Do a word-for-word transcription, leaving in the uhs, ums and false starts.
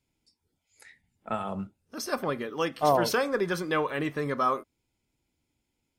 Um, That's definitely good. Like, oh. for saying that he doesn't know anything about